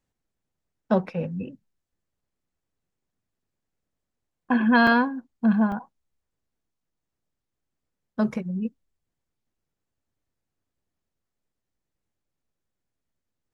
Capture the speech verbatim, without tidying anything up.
Ok. Ajá, ajá, ok.